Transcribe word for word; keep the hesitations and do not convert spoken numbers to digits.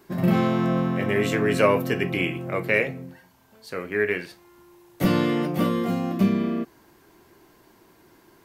And there's your resolve to the D, okay? So here it is.